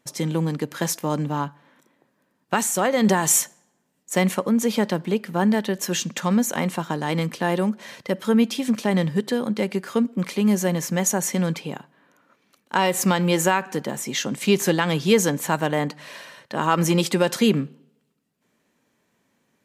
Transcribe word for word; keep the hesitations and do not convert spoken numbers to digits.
aus den Lungen gepresst worden war. »Was soll denn das?« Sein verunsicherter Blick wanderte zwischen Tommes einfacher Leinenkleidung, der primitiven kleinen Hütte und der gekrümmten Klinge seines Messers hin und her. »Als man mir sagte, dass Sie schon viel zu lange hier sind, Sutherland, da haben Sie nicht übertrieben.«